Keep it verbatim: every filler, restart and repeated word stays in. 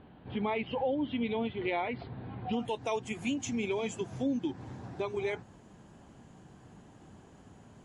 de mais onze milhões de reais, de um total de vinte milhões do fundo da mulher